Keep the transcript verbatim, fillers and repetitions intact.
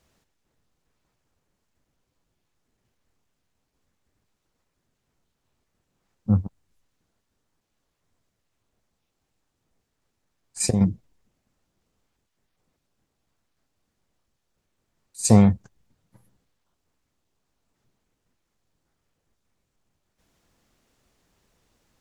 Uhum. Sim, sim.